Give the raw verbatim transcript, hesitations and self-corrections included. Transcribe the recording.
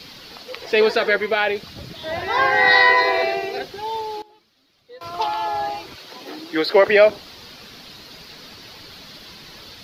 Say what's up, everybody. Hey. Let's go. It's cold. You a Scorpio?